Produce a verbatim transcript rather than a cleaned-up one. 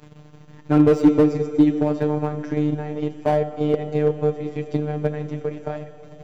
Number sequence is T four seven one three nine eight five A and date of birth is fifteen November nineteen forty-five.